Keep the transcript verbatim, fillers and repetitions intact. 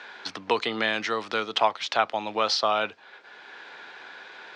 He's the booking manager over there, the Talkers Tap on the west side.